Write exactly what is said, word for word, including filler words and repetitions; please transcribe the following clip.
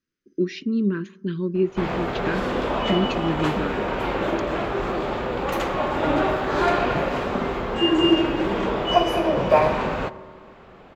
Ušní mast na hovězích líčkách hřenč vyzývá.